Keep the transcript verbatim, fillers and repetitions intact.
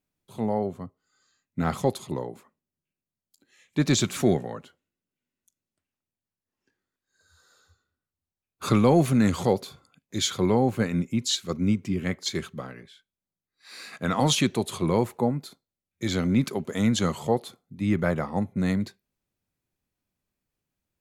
geloven, naar God geloven. Dit is het voorwoord. Geloven in God is geloven in iets wat niet direct zichtbaar is. En als je tot geloof komt, is er niet opeens een God die je bij de hand neemt